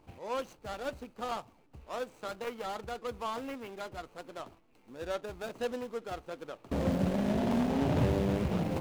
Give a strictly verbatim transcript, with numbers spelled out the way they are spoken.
होश कर सिखा और साडे यार दा कोई बाल नहीं विंगा कर सकदा मेरा ते वैसे भी नहीं कोई कर सकदा